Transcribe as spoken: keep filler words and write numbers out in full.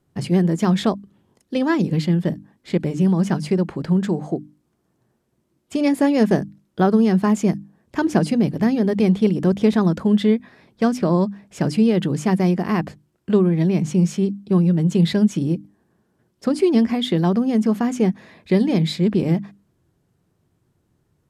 学院的教授，另外一个身份是北京某小区的普通住户。今年三月份，劳动燕发现他们小区每个单元的电梯里都贴上了通知，要求小区业主下载一个 app， 录入人脸信息，用于门禁升级。从去年开始，劳动燕就发现人脸识别